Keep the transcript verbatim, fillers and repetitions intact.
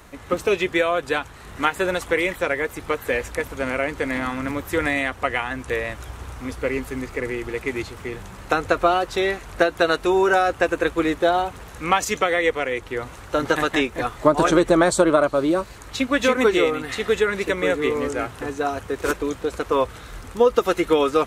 Quest'oggi pioggia, ma è stata un'esperienza, ragazzi, pazzesca, è stata veramente un'emozione appagante, un'esperienza indescrivibile. Che dici, Phil? Tanta pace, tanta natura, tanta tranquillità. Ma si pagaglia parecchio. Tanta fatica. Quanto Oggi... ci avete messo ad arrivare a Pavia? Cinque giorni pieni, cinque giorni di cammino pieni, esatto. Esatto, e tra tutto è stato molto faticoso.